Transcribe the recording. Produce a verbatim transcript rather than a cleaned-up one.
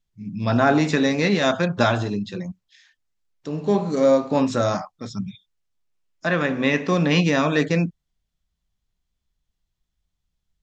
मनाली चलेंगे या फिर दार्जिलिंग चलेंगे? तुमको अ, कौन सा पसंद है? अरे भाई मैं तो नहीं गया हूँ लेकिन